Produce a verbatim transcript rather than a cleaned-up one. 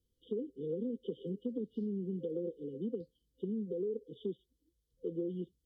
que ahora que gente que tiene ningún valor a la vida, tiene un valor a sus egoístas.